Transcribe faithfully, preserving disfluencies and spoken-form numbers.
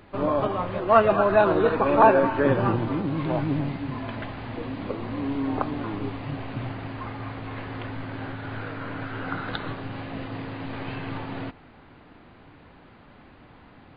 الله يا مولانا يصلح حالك.